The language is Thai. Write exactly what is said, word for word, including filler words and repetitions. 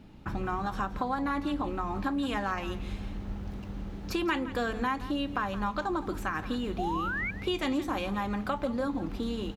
ของน้องแล้วค่ะเพราะว่าหน้าที่ของน้องถ้ามีอะไรที่มันเกินหน้าที่ไปน้องก็ต้องมาปรึกษาพี่อยู่ดีพี่จะนิสัยยังไงมันก็เป็นเรื่องของพี่